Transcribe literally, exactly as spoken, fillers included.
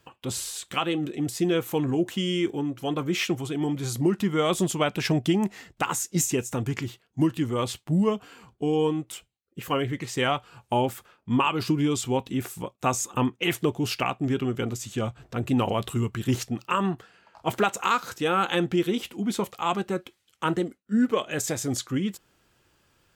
das gerade im, im Sinne von Loki und WandaVision, wo es immer um dieses Multiverse und so weiter schon ging, das ist jetzt dann wirklich Multiverse pur und ich freue mich wirklich sehr auf Marvel Studios What If, das am elften August starten wird und wir werden da sicher dann genauer drüber berichten. Am, auf Platz acht, ja, ein Bericht, Ubisoft arbeitet an dem über Assassin's Creed.